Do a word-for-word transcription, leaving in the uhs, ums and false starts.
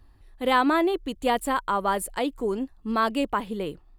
रामाने पित्याचा आवाज ऐकून मागे पाहिले.